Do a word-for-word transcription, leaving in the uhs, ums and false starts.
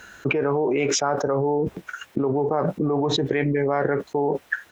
के रहो, एक साथ रहो, लोगों का लोगों से प्रेम व्यवहार रखो,